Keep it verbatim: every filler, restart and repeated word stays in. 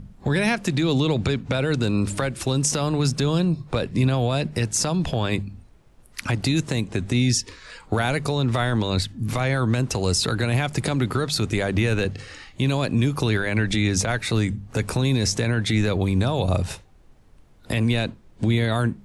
We're going to have to do a little bit better than Fred Flintstone was doing. But you know what? At some point, I do think that these radical environmentalists, environmentalists are going to have to come to grips with the idea that, you know what, nuclear energy is actually the cleanest energy that we know of. And yet we aren't